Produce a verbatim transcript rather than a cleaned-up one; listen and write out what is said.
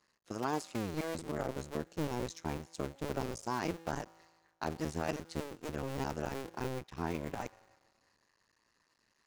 for the last few years where I was working, I was trying to sort of do it on the side, but I've decided to, you know, now that I'm, I'm retired, I